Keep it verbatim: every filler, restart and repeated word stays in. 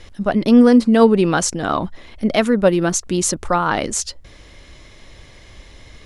But in England, nobody must know, and everybody must be surprised.